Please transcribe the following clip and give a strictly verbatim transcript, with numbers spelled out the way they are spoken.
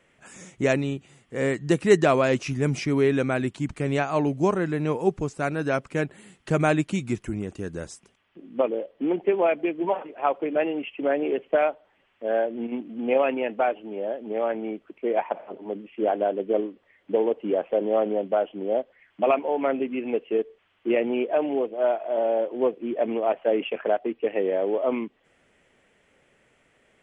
ینی دەکرێت داوایەکی لەم شێوەیە لە مالکی بکەن یا ئەڵوگۆڕێ لەنێو ئەو پۆستانەدا بکەن کە مالکی گرتوونیە تێدەست. بەڵێ من پێم وایە بێگومان هاوپەیمانی نیشتیمانی ئێستا نێوانیان باش نییە، نێوانی کوتلەی ئەحرار و مەجلیسی ئەعلا لەگەڵ دەوڵەتی یاسا نێوانیان باش نییە، بەڵام ئەومان لەبیر نەچێت یعنی ئەم وەزئی ئەمن و ئاسایشە خراپەی کە هەیە و ئەم